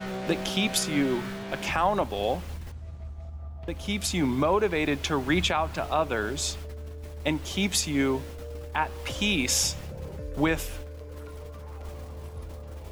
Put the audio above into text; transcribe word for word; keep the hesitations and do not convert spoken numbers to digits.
that keeps you accountable, that keeps you motivated to reach out to others, and keeps you at peace with